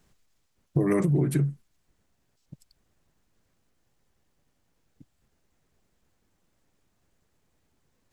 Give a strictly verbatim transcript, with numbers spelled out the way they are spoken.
Por orgullo.